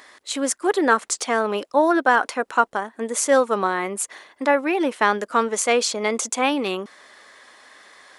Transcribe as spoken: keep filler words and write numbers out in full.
She was good enough to tell me all about her papa and the silver mines, and I really found the conversation entertaining.